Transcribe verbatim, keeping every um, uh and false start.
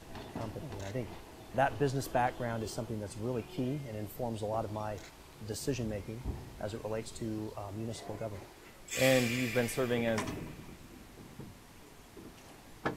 company. And I think that business background is something that's really key and informs a lot of my decision making as it relates to uh, municipal government. And you've been serving as